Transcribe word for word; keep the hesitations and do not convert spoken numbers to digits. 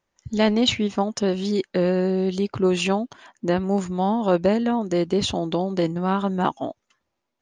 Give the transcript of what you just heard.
L'année suivante vit euh, l'éclosion d'un mouvement rebelle des descendants des Noirs marrons.